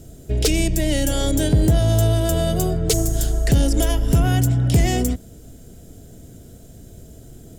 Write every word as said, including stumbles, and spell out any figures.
Keep it on the low, 'cause my heart can't